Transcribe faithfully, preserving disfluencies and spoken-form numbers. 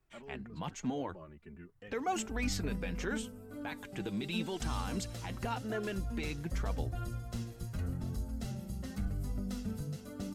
and much more. Their most recent adventures, back to the medieval times, had gotten them in big trouble.